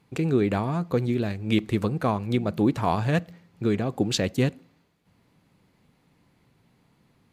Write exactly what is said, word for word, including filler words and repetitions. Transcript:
cái người đó coi như là nghiệp thì vẫn còn, nhưng mà tuổi thọ hết, người đó cũng sẽ chết.